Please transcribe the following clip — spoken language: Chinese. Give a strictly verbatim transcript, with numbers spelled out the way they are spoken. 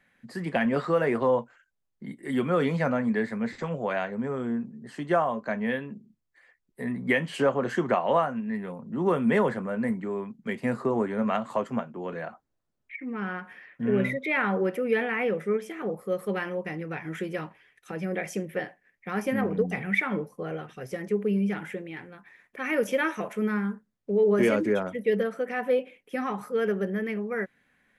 你自己感觉喝了以后有没有影响到你的什么生活呀？有没有睡觉感觉嗯延迟啊，或者睡不着啊那种？如果没有什么，那你就每天喝，我觉得蛮好处蛮多的呀。是吗？我是嗯。这样，我就原来有时候下午喝，喝完了我感觉晚上睡觉好像有点兴奋，然后现在我都改嗯。成上午喝了，好像就不影响睡眠了。它还有其他好处呢。我我对呀，现在对呀。只是觉得喝咖啡挺好喝的，闻的那个味儿。